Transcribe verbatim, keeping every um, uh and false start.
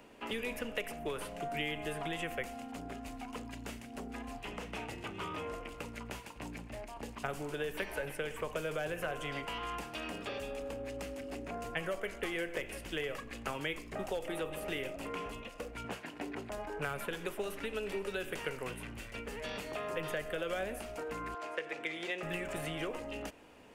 You need some text first to create this glitch effect. Now go to the effects and search for color balance R G B and drop it to your text layer. Now make two copies of this layer. Now select the first clip and go to the effect controls. Inside color balance, set the green and blue to zero